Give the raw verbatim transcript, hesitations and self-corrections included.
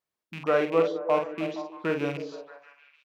drivers of its presence.